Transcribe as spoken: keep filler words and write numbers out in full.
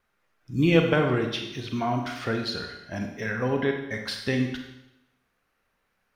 Near Beveridge is Mount Fraser, an eroded extinct